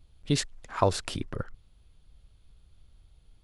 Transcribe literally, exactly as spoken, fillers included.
He's housekeeper.